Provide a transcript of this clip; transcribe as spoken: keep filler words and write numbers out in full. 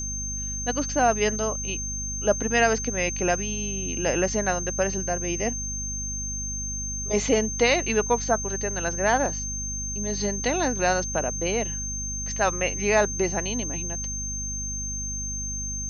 La cosa que estaba viendo y la primera vez que me que la vi, la, la escena donde aparece el Darth Vader, me senté y veo cómo estaba correteando en las gradas. Y me senté en las gradas para ver. Que estaba, me, llega al mezanín, imagínate.